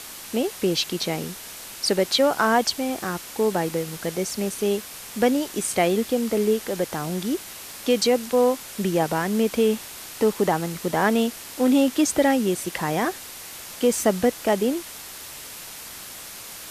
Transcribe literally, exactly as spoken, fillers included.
میں پیش کی جائیں۔ سو بچوں، آج میں آپ کو بائبل مقدس میں سے بنی اسرائیل کے متعلق بتاؤں گی کہ جب وہ بیابان میں تھے تو خداوند خدا نے انہیں کس طرح یہ سکھایا کہ سبت کا دن